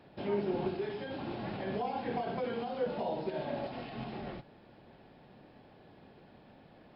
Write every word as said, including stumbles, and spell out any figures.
Usual position, and watch if I put another pulse in.